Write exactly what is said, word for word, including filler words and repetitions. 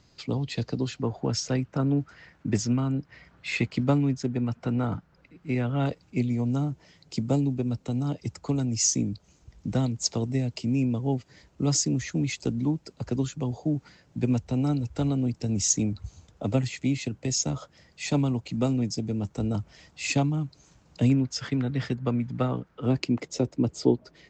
נפלאות שהקדוש ברוך הוא עשה איתנו בזמן שקיבלנו את זה במתנה. הערה עליונה, קיבלנו במתנה את כל הניסים. דם, צפרדע, קינים, מרוב, לא עשינו שום השתדלות, הקדוש ברוך הוא במתנה נתן לנו את הניסים. אבל שביעי של פסח, שמה לא קיבלנו את זה במתנה. שמה היינו צריכים ללכת במדבר רק עם קצת מצות,